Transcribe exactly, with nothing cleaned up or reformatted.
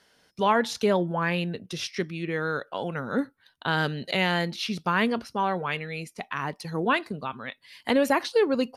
large scale wine distributor owner. Um, and she's buying up smaller wineries to add to her wine conglomerate. And it was actually a really